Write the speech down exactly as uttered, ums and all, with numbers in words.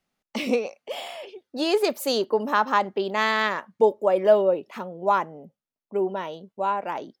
ยี่สิบสี่ กุมภาพันธ์ปีหน้าปลุกไว้เลยทั้งวันรู้ไหมว่าอะไร